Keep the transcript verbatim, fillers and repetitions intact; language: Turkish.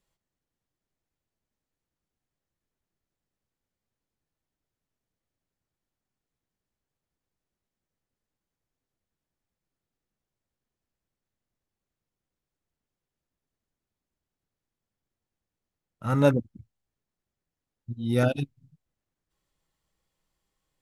Anladım. Yani